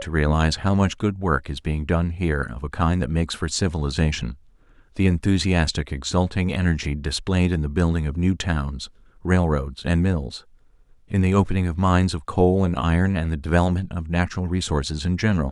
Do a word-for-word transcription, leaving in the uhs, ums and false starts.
to realize how much good work is being done here, of a kind that makes for civilization. The enthusiastic, exulting energy displayed in the building of new towns, railroads, and mills, in the opening of mines of coal and iron, and the development of natural resources in general,